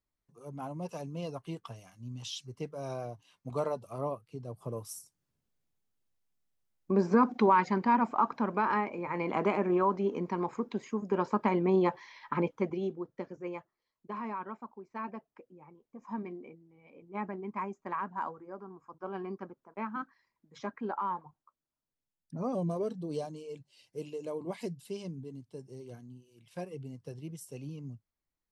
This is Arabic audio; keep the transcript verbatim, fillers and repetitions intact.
معلومات علمية دقيقة، يعني مش بتبقى مجرد آراء كده وخلاص. بالظبط. وعشان تعرف اكتر بقى يعني الاداء الرياضي، انت المفروض تشوف دراسات علميه عن التدريب والتغذيه. ده هيعرفك ويساعدك يعني تفهم ال- ال- اللعبه اللي انت عايز تلعبها او الرياضه المفضله اللي انت بتتابعها بشكل اعمق. اه، ما برضو يعني ال... ال... لو الواحد فهم بين التد... يعني الفرق بين التدريب السليم